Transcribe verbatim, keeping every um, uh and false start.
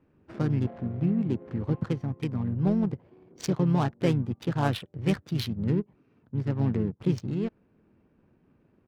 femmes les plus lues, les plus représentées dans le monde. Ces romans atteignent des tirages vertigineux. Nous avons le plaisir